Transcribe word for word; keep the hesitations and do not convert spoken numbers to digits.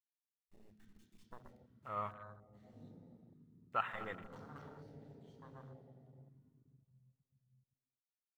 اه، صح كده.